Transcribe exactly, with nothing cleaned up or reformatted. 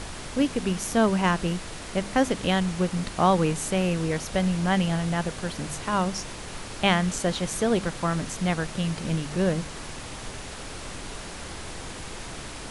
We could be so happy if Cousin Ann wouldn't always say we are spending money on another person's house, and such a silly performance never came to any good.